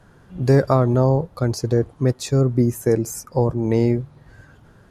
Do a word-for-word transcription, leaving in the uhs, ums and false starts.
They are now considered mature B cells or naive.